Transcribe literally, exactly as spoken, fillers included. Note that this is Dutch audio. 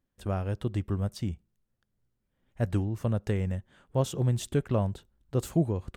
zware tot diplomatie. Het doel van Athene was om een stuk land, dat vroeger